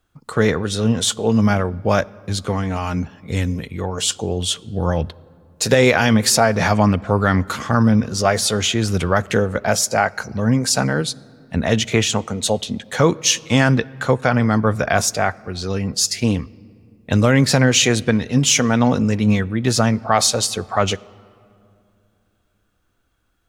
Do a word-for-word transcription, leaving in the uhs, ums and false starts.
create a resilient school no matter what is going on in your school's world. Today, I'm excited to have on the program Carmen Zeisler. She is the director of S T A C Learning Centers, an educational consultant coach, and co-founding member of the S T A C Resilience team. In Learning Centers, she has been instrumental in leading a redesign process through Project